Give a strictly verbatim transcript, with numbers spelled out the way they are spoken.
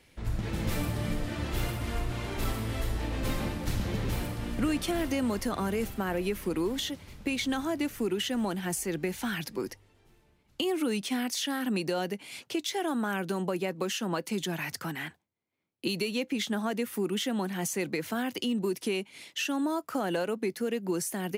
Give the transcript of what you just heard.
رویکرد متعارف برای فروش، پیشنهاد فروش منحصر به فرد بود. این رویکرد شرح می‌داد که چرا مردم باید با شما تجارت کنن. ایده پیشنهاد فروش منحصر به فرد این بود که شما کالا رو به طور گسترده